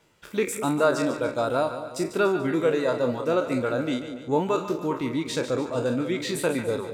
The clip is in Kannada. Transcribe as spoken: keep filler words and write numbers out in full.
ಫ್ಲಿಕ್ಸ್ ಅಂದಾಜಿನ ಪ್ರಕಾರ, ಚಿತ್ರವು ಬಿಡುಗಡೆಯಾದ ಮೊದಲ ತಿಂಗಳಲ್ಲಿ ಒಂಬತ್ತು ಕೋಟಿ ವೀಕ್ಷಕರು ಅದನ್ನು ವೀಕ್ಷಿಸಲಿದ್ದರು.